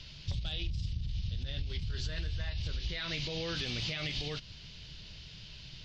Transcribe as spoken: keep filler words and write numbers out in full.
space, and then we presented that to the county board, and the county board